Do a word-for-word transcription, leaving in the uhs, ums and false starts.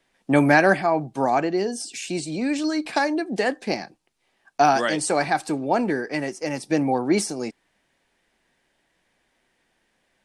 no matter how broad it is, she's usually kind of deadpan. Uh, right. And so I have to wonder, and it's and it's been more recently.